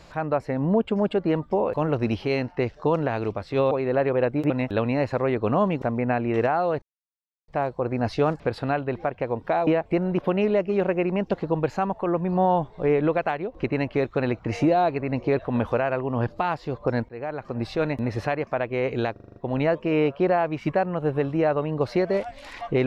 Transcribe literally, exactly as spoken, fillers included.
Trabajando hace mucho, mucho tiempo con los dirigentes, con las agrupaciones y del área operativa, con la Unidad de Desarrollo Económico, también ha liderado esta coordinación personal del Parque Aconcagua. Tienen disponibles aquellos requerimientos que conversamos con los mismos eh, locatarios, que tienen que ver con electricidad, que tienen que ver con mejorar algunos espacios, con entregar las condiciones necesarias para que la comunidad que quiera visitarnos desde el día domingo siete eh,